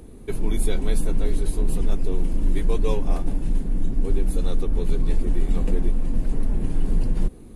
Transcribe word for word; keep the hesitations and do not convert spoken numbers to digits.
V uliciach mesta, takže som sa na to vybodol a pôjdem sa na to pozrieť niekedy inokedy.